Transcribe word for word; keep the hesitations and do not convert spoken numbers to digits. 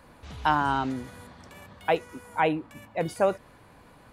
Um, I, I am so